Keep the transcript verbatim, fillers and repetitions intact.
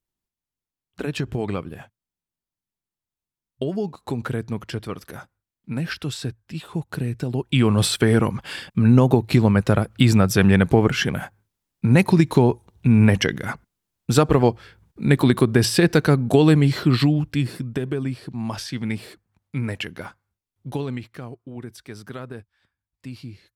Treće poglavlje. Ovog konkretnog četvrtka nešto se tiho kretalo ionosferom, mnogo kilometara iznad zemljene površine. Nekoliko nečega. Zapravo, nekoliko desetaka golemih, žutih, debelih, masivnih nečega. Golemih kao uredske zgrade, tihih